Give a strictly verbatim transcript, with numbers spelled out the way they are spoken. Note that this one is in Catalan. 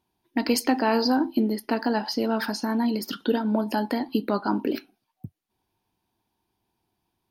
D'aquesta casa en destaca la seva façana i l'estructura molt alta i poc àmplia.